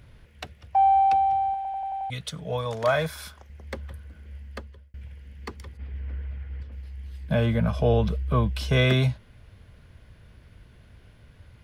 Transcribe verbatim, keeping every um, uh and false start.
Get to oil life. Now you're going to hold OK.